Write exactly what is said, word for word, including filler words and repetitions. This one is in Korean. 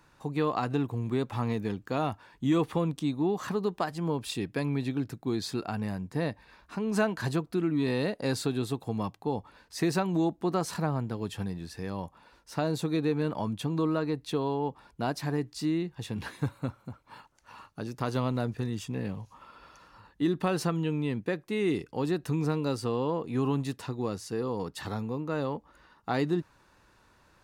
혹여 아들 공부에 방해될까 이어폰 끼고 하루도 빠짐없이 백뮤직을 듣고 있을 아내한테 항상 가족들을 위해 애써줘서 고맙고 세상 무엇보다 사랑한다고 전해주세요. 사연 소개되면 엄청 놀라겠죠. 나 잘했지 하셨나요? 아주 다정한 남편이시네요. 일팔삼육 님, 백디 어제 등산 가서 요런 짓 하고 왔어요. 잘한 건가요? 아이들